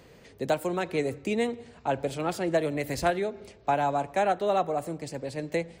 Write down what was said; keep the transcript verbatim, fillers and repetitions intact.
de tal forma que destinen al personal sanitario necesario para abarcar a toda la población que se presente